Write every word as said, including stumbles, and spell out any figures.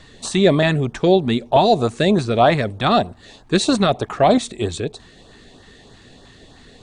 See a man who told me all the things that I have done. This is not the Christ, is it?